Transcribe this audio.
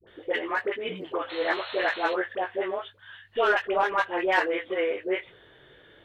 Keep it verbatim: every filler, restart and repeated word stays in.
si queremos marketing y consideramos que las labores que hacemos son las que van más allá de ese, de ese